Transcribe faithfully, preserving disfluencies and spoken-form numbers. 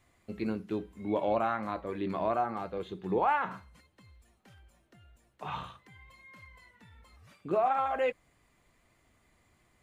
Mungkin untuk dua orang atau lima orang atau sepuluh. Ah, ah, gak ada.